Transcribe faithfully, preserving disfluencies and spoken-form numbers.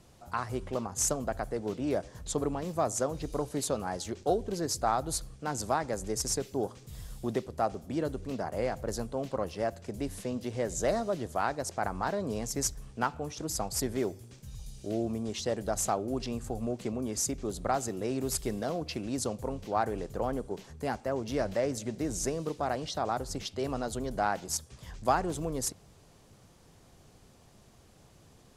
A reclamação da categoria sobre uma invasão de profissionais de outros estados nas vagas desse setor. O deputado Bira do Pindaré apresentou um projeto que defende reserva de vagas para maranhenses na construção civil. O Ministério da Saúde informou que municípios brasileiros que não utilizam prontuário eletrônico têm até o dia dez de dezembro para instalar o sistema nas unidades. Vários municípios